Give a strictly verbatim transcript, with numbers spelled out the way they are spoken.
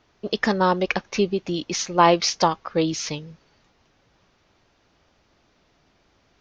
economic activity is livestock raising.